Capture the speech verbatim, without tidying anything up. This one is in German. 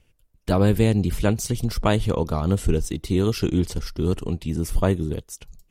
Dabei werden die pflanzlichen Speicherorgane für das ätherische Öl zerstört und dieses freigesetzt.